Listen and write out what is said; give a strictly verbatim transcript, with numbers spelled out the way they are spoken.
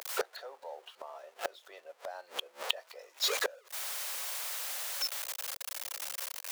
The cobalt mine has been abandoned decades ago.